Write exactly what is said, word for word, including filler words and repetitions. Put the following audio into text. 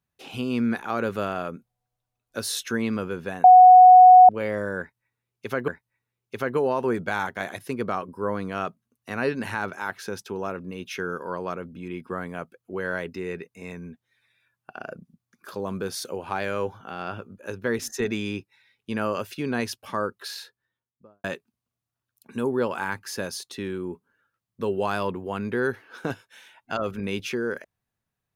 came out of a a stream of events where if I go if I go all the way back, I, I think about growing up, and I didn't have access to a lot of nature or a lot of beauty growing up where I did in uh, Columbus, Ohio, uh, a very city, you know, a few nice parks, but no real access to the wild wonder of nature.